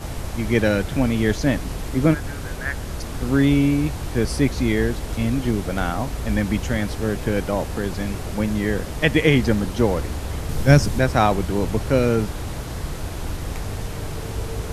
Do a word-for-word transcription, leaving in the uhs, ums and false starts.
you get a twenty year sentence. You're going to do the next three to six years in juvenile and then be transferred to adult prison when you're at the age of majority. That's that's how I would do it, because